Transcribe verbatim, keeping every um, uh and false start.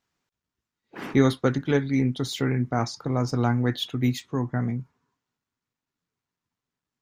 He was particularly interested in Pascal as a language to teach programming.